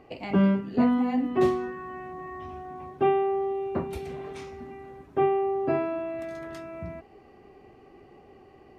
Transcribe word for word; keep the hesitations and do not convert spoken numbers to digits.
and left hand.